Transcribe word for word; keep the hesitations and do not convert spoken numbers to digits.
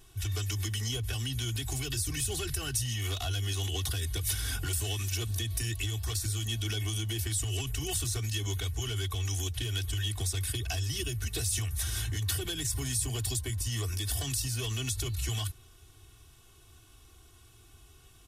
Le Baldo Bobigny a permis de découvrir des solutions alternatives à la maison de retraite. Le forum job d'été et emploi saisonnier de l'Aglo de B fait son retour ce samedi à Bocapole avec en nouveauté un atelier consacré à l'e-réputation. Une très belle exposition rétrospective des trente-six heures non-stop qui ont marqué